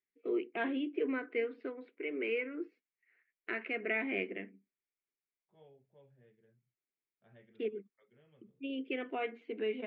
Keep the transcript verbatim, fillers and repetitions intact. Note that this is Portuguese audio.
A Rita e o Matheus são os primeiros a quebrar a regra. Qual, qual regra? A regra Que, do programa? Do... sim, que não pode se beijar.